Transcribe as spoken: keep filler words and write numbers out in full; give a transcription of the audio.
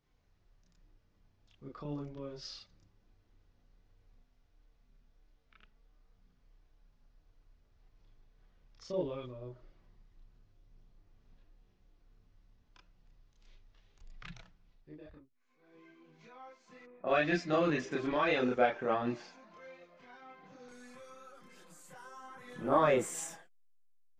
We're calling, boys. It's so low though. Maybe I can... Oh, I just noticed there's Maya in the background. Nice.